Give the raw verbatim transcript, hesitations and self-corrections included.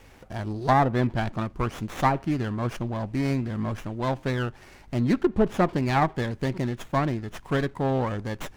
had a lot of impact on a person's psyche, their emotional well-being, their emotional welfare. And you could put something out there thinking it's funny, that's critical, or that's